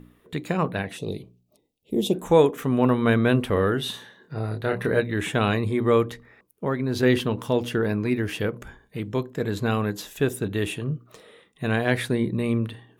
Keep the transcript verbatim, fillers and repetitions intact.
to count, actually. Here's a quote from one of my mentors, uh, Doctor Edgar Schein. He wrote Organizational Culture and Leadership, a book that is now in its fifth edition, and I actually named